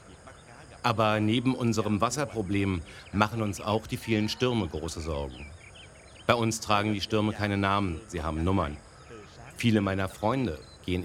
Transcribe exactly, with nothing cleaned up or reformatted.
Aber neben unserem Wasserproblem machen uns auch die vielen Stürme große Sorgen. Bei uns tragen die Stürme keine Namen, sie haben Nummern. Viele meiner Freunde